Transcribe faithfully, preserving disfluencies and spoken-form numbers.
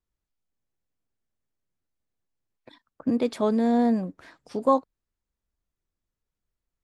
근데 저는 국어